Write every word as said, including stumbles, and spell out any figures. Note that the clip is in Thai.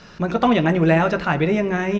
มันก็ต้องอย่างนั้นอยู่แล้วจะถ่ายไปได้ยังไง